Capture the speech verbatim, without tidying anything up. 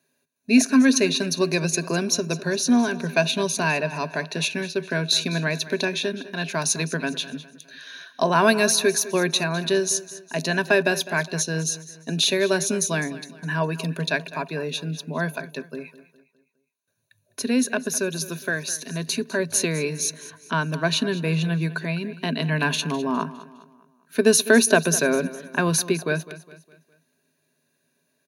These conversations will give us a glimpse of the personal and professional side of how practitioners approach human rights protection and atrocity prevention, allowing us to explore challenges, identify best practices, and share lessons learned on how we can protect populations more effectively. Today's episode is the first in a two-part series on the Russian invasion of Ukraine and international law. For this first episode, I will speak with